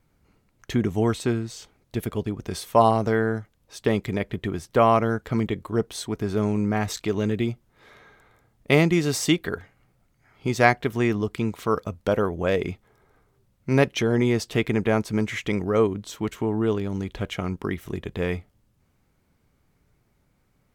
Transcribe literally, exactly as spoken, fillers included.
Two divorces, difficulty with his father, staying connected to his daughter, coming to grips with his own masculinity. And he's a seeker. He's actively looking for a better way. And that journey has taken him down some interesting roads, which we'll really only touch on briefly today.